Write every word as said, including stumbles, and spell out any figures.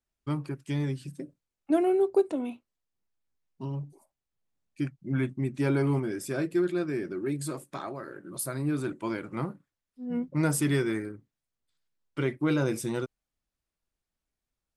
¿Qué, qué dijiste? No, no, no, cuéntame. Oh, que le- mi tía luego me decía, hay que ver la de The Rings of Power, Los Anillos del Poder, ¿no? Ujú. Una serie de precuela del Señor.